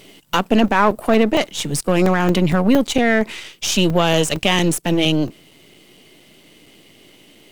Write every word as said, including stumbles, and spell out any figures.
up and about quite a bit. She was going around in her wheelchair. She was, again, spending